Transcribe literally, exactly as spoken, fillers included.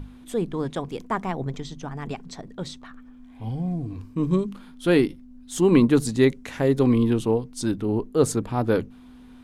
最多的重点，大概我们就是抓那两成二十趴。哦，嗯哼，所以书名就直接开宗明义就说只读二十趴的